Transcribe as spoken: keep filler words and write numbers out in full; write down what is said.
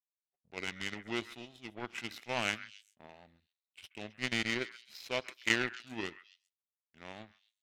But I mean, it whistles. It works just fine. Um, just don't be an idiot. Suck air through it. You know.